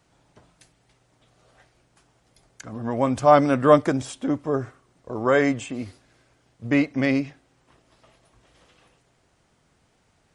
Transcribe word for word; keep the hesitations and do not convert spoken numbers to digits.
I remember one time in a drunken stupor or rage, he beat me.